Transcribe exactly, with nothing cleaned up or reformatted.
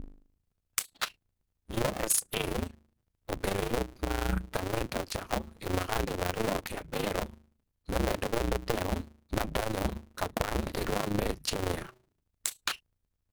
U S A obedo ma tamento chao e mahali wario ke bero memedo lutero madonyo kapwan irwame chinia